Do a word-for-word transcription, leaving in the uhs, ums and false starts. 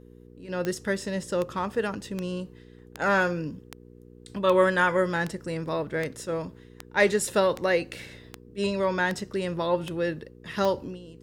you know, this person is so confidant to me, um, but we're not romantically involved, right? So I just felt like being romantically involved would help me